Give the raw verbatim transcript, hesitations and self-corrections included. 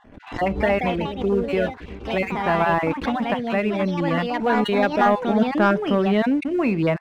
Esta es el estudio. Clary Zavay. ¿Cómo estás, Clary? Buen día. Buen día, Pau. ¿Cómo estás? ¿Todo bien? Muy bien.